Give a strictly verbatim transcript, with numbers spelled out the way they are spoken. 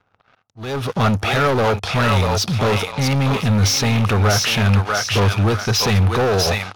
live on parallel planes, both aiming in the same direction, both with the same goal,